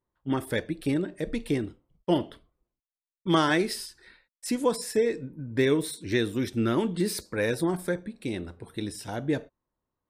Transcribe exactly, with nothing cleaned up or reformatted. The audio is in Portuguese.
Uma fé pequena é pequena. Ponto. Mas, se você, Deus, Jesus, não despreza uma fé pequena, porque ele sabe a